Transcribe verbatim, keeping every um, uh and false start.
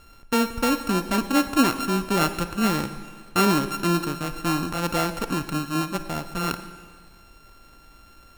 He was placed in the center of connection with the optic nerve, on which images are shown by the delicate mechanism of the cell collapse.